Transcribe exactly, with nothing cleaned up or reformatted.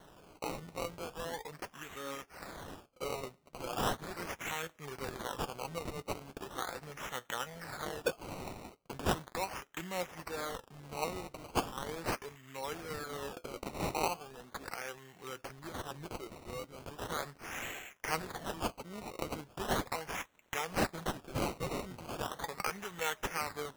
Einwanderer und ihre äh, Schwierigkeiten oder ihre Auseinandersetzung mit ihrer eigenen Vergangenheit. Und es sind doch immer wieder neue Details und neue äh, Erfahrungen, die einem oder die mir vermittelt würden. Insofern kann ich dieses Buch also durchaus ganz gut, wie ich das schon angemerkt habe,